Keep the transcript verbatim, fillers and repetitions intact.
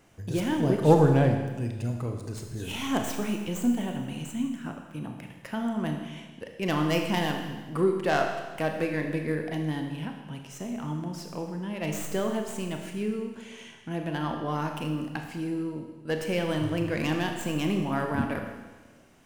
Yeah, like which, overnight, the Juncos disappeared. Yes, right. Isn't that amazing? How, you know, gonna come and, you know, and they kind of grouped up, got bigger and bigger, and then, yeah, like you say, almost overnight. I still have seen a few, when I've been out walking, a few, the tail end lingering. I'm not seeing any more around our